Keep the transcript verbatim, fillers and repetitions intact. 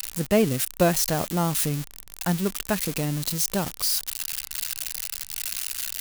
The bailiff burst out laughing, and looked back again at his ducks.